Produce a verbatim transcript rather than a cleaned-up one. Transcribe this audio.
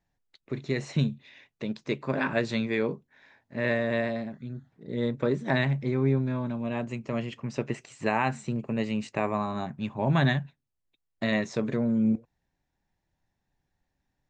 Porque, assim, tem que ter coragem, viu? É, em- é, pois é, eu e o meu namorado, então, a gente começou a pesquisar, assim, quando a gente estava lá na- em Roma, né? É, sobre um.